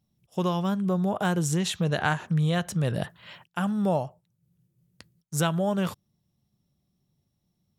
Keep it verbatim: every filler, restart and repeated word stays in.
خداوند به ما ارزش میده، اهمیت میده، اما زمان